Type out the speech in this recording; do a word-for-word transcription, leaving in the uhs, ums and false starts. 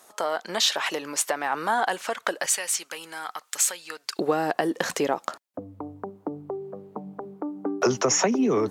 نشرح للمستمع ما الفرق الأساسي بين التصيد والاختراق. التصيد